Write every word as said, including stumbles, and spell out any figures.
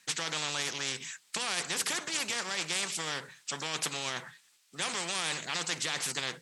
struggling lately. But this could be a get-right game for, for Baltimore. Number one, I don't think Jackson's going to